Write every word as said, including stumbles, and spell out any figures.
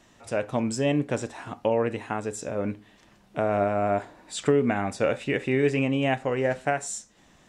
uh, comes in because it ha already has its own uh, screw mount. So if you if you're using an E F or E F S,